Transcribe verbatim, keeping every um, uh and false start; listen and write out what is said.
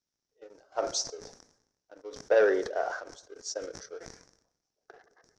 in Hampstead and was buried at Hampstead Cemetery.